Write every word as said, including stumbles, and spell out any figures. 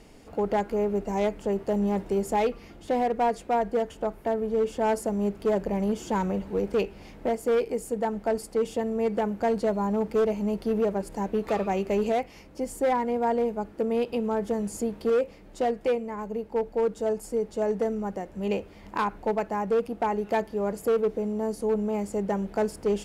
कोटा के विधायक चैतन्य देसाई, शहर भाजपा अध्यक्ष डॉक्टर विजय शाह समेत के अग्रणी शामिल हुए थे। वैसे इस दमकल स्टेशन में दमकल जवानों के रहने की व्यवस्था भी करवाई गई है, जिससे आने वाले वक्त में इमरजेंसी के चलते नागरिकों को जल्द से जल्द मदद मिले। आपको बता दें कि पालिका की ओर से विभिन्न जोन में ऐसे दमकल स्टेशन